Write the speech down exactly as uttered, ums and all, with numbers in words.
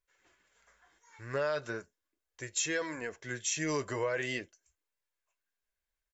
надо ты чем мне включила говорит